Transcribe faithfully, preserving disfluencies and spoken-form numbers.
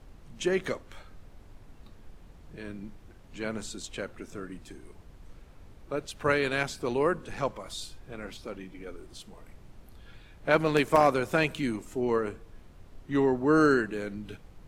Jacob in Genesis chapter thirty-two. Let's pray and ask the Lord to help us in our study together this morning. Heavenly Father, thank you for your word and